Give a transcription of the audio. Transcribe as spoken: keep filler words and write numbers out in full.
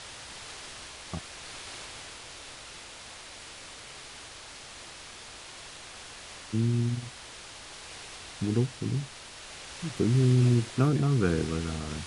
Ừ, cũng đúng, cũng đúng. Kiểu như nói nói về gọi là